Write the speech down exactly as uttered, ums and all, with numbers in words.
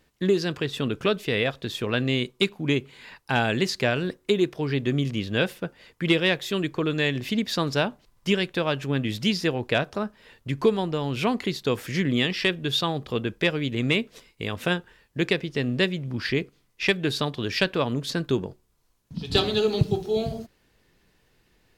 les impressions de Claude Fiaert sur l'année écoulée à l'Escale et les projets deux mille dix-neuf, puis les réactions du colonel Philippe Sanza, directeur adjoint du S D I S zéro quatre, du commandant Jean-Christophe Julien, chef de centre de Perruil-Aimé, et enfin le capitaine David Boucher, chef de centre de Château-Arnoux-Saint-Auban. Je terminerai mon propos